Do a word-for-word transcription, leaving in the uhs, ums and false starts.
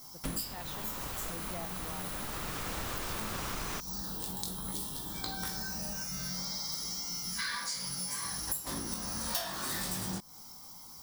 The profession Odette Ryder.